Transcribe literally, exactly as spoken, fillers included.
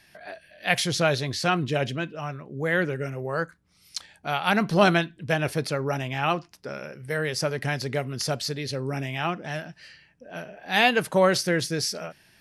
exercising some judgment on where they're going to work. Uh, unemployment benefits are running out. Uh, various other kinds of government subsidies are running out. And, uh, and of course, there's this uh,